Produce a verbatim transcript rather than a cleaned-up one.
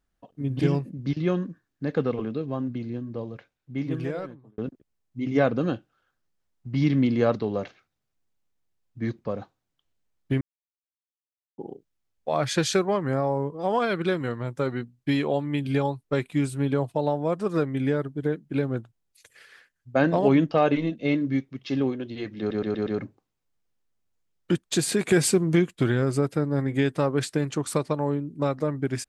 Bil, Milyon. bilyon ne kadar oluyordu? One billion dollar. Billion ne Milyar demek mı? oluyor? Milyar değil mi? Bir milyar dolar. Büyük para. Vay, şaşırmam ya. O- Ama ya bilemiyorum. Yani tabii bir on milyon belki yüz milyon falan vardır da milyar bile bilemedim. Ben Ama oyun tarihinin en büyük bütçeli oyunu diye biliyorum. bütçesi kesin büyüktür ya. Zaten hani G T A beşte en çok satan oyunlardan birisi.